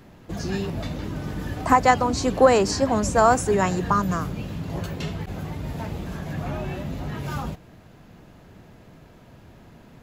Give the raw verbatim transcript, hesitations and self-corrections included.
鸡，他家东西贵，西红柿二十元一磅呢。